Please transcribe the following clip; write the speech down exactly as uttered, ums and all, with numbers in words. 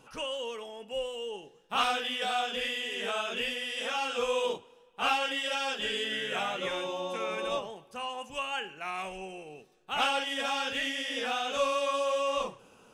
Colombo, allez, allez, allez, allô, allez, allez, allô, tenant t'envoie là-haut, allez, allez, allô.